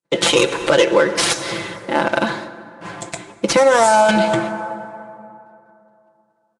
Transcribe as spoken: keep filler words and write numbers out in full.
shape, but it works. Uh, you turn around,